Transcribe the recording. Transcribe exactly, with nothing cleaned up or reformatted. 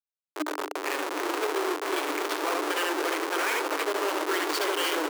Well, everybody tonight, football break seven a.m.